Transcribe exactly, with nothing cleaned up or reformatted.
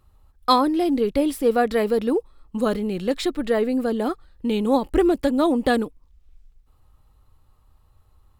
Online retail సేవా డ్రైవర్లు, వారి నిర్లక్ష్యపు డ్రైవింగ్ వల్ల నేను అప్రమత్తంగా ఉంటాను.